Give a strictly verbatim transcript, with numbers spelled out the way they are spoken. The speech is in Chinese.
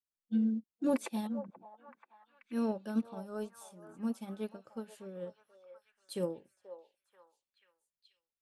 嗯，目前因为我跟朋友一起嘛，目前这个课是九